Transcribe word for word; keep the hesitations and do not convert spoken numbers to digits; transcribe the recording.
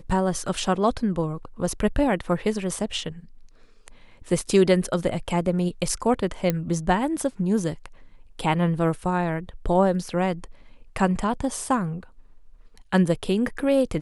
palace of Charlottenburg was prepared for his reception. The students of the academy escorted him with bands of music. Cannon were fired, poems read, cantatas sung, and the king created